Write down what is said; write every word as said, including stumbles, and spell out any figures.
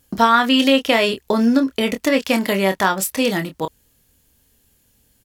ഭാവിയിലേക്കായി ഒന്നും എടുത്തു വെക്കാൻ കഴിയാത്ത അവസ്ഥയിലാണിപ്പോൾ.